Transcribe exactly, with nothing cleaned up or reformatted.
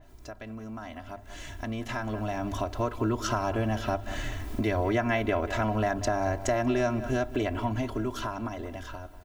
จะเป็นมือใหม่นะครับอันนี้ทางโรงแรมขอโทษคุณลูกค้าด้วยนะครับเดี๋ยวยังไงเดี๋ยวทางโรงแรมจะแจ้งเรื่องเพื่อเปลี่ยนห้องให้คุณลูกค้าใหม่เลยนะครับ